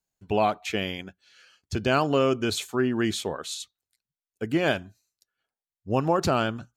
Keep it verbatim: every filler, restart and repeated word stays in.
blockchain to download this free resource. Again, one more time,